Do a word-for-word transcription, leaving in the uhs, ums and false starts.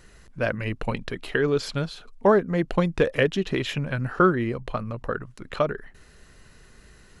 That may point to carelessness, or it may point to agitation and hurry upon the part of the cutter.